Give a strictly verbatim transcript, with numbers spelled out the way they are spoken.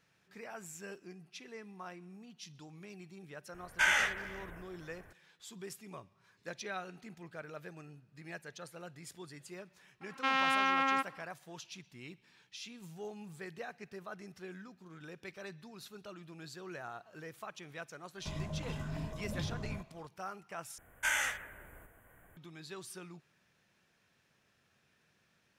creează în cele mai mici domenii din viața noastră pe care uneori noi le subestimăm. De aceea, în timpul care îl avem în dimineața aceasta la dispoziție, ne uităm în pasajul acesta care a fost citit și vom vedea câteva dintre lucrurile pe care Duhul Sfânt al lui Dumnezeu le, a, le face în viața noastră și de ce este așa de important ca Dumnezeu să lucreze